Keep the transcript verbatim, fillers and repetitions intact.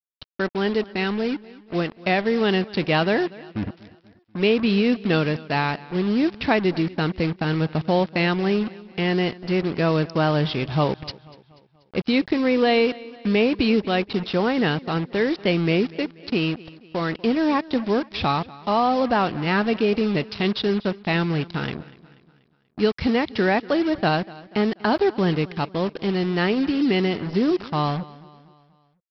For blended families, when everyone is together, maybe you've noticed that when you've tried to do something fun with the whole family and it didn't go as well as you'd hoped. If you can relate, maybe you'd like to join us on Thursday, May sixteenth for an interactive workshop all about navigating the tensions of family time. You'll connect directly with us and other blended couples in a ninety minute Zoom call